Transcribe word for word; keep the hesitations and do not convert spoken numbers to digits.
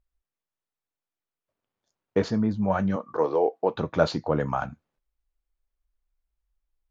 Ese mismo año rodó otro clásico alemán.